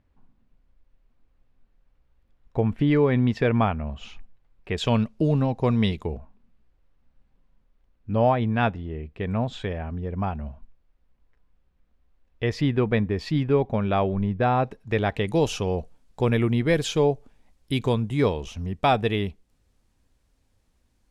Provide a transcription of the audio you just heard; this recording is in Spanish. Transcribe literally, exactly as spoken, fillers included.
Confío en mis hermanos, que son uno conmigo. No hay nadie que no sea mi hermano. He sido bendecido con la unidad de la que gozo con el universo y con Dios mi Padre.